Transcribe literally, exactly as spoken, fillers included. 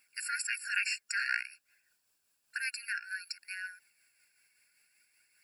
At first I thought I should die, but I do not mind it now.